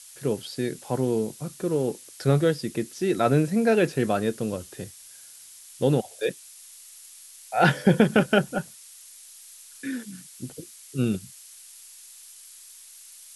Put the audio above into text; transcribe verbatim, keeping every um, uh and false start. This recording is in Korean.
필요 없이 바로 학교로 등하교할 수 있겠지?'라는 생각을 제일 많이 했던 것 같아. 너는 어때? 아. 음.